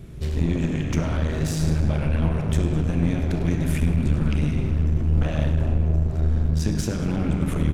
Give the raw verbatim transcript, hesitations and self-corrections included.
They usually dry in about an hour or two, but then you have to wait. The fumes are really bad. Six, seven hours before you